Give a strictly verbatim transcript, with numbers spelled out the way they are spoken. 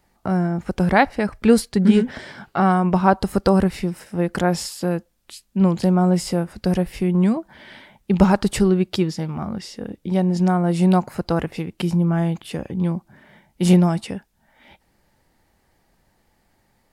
фотографіях. Плюс тоді mm-hmm. багато фотографів якраз ну, займалися фотографією, і багато чоловіків займалося. Я не знала жінок-фотографів, які знімають ню, жіноче.